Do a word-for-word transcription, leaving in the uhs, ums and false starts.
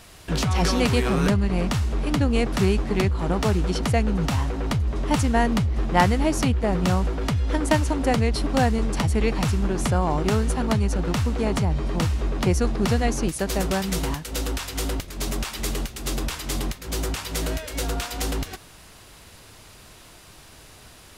자신에게 변명을 해 행동에 브레이크를 걸어버리기 십상입니다. 하지만 나는 할 수 있다며 항상 성장을 추구하는 자세를 가짐으로써 어려운 상황에서도 포기하지 않고 계속 도전할 수 있었다고 합니다.